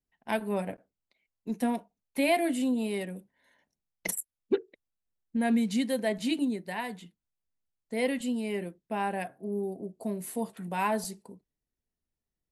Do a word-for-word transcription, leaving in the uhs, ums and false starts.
Agora, então, ter o dinheiro na medida da dignidade, ter o dinheiro para o, o conforto básico,